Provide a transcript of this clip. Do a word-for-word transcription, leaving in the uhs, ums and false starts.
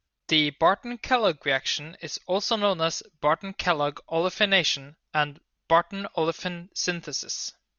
The Barton-Kellogg reaction is also known as Barton-Kellogg olefination and Barton olefin synthesis.